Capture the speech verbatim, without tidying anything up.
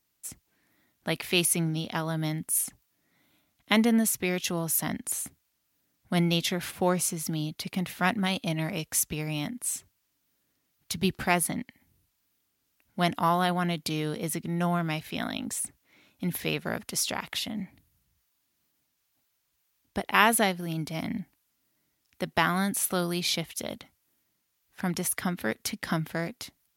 like facing the elements, and in the spiritual sense, when nature forces me to confront my inner experience, to be present, when all I want to do is ignore my feelings in favor of distraction. But as I've leaned in, the balance slowly shifted from discomfort to comfort